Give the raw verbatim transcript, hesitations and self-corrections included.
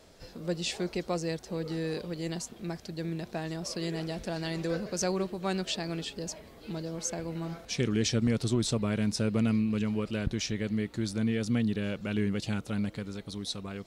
Vagyis főképp azért, hogy, hogy én ezt meg tudjam ünnepelni, azt, hogy én egyáltalán elindulok az Európa-bajnokságon is, hogy ez Magyarországon van. Sérülésed miatt az új szabályrendszerben nem nagyon volt lehetőséged még küzdeni. Ez mennyire előny vagy hátrány neked ezek az új szabályok?